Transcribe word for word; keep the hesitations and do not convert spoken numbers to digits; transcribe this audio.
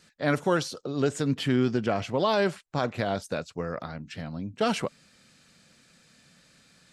And of course, listen to the Joshua Live podcast. That's where I'm channeling Joshua.